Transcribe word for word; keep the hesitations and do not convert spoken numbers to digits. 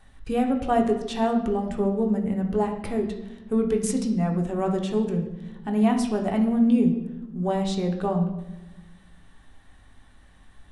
Pierre replied that the child belonged to a woman in a black coat who had been sitting there with her other children, and he asked whether anyone knew where she had gone.